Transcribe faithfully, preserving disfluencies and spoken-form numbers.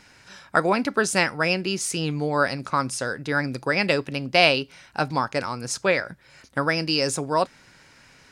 are going to present Randy Seymour in concert during the grand opening day of Market on the Square. Now, Randy is a world